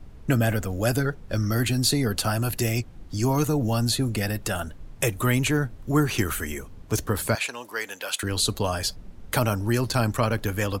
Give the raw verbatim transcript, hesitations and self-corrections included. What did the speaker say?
No matter the weather, emergency, or time of day, you're the ones who get it done. At Grainger, we're here for you with professional-grade industrial supplies. Count on real-time product availability